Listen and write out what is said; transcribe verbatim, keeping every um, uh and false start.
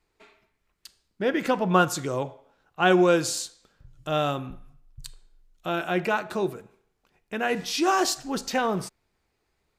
maybe a couple months ago, I was, um, I, I got COVID. And I just was telling